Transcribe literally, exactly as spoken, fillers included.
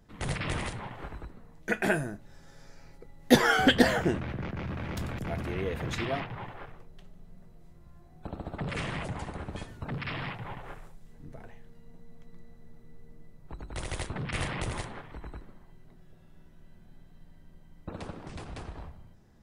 Artillería defensiva. Vale.